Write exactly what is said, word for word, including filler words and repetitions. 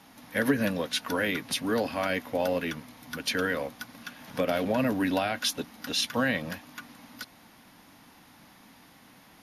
everything looks great. It's real high quality material, but I want to relax the, the spring